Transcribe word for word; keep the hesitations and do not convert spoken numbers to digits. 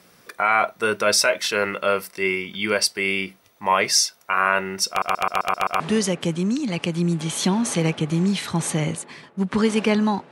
at the dissection of the U S B mice and Deux académies, l'Académie des sciences et l'Académie française. Vous pourrez également